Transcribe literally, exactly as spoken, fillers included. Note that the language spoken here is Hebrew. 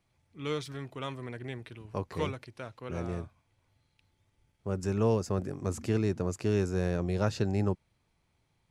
לא יושבים כולם ומנגנים, כאילו, כל הכיתה, כל ה... זאת אומרת, זה לא, זאת אומרת, מזכיר לי, אתה מזכיר לי איזו אמירה של נינו,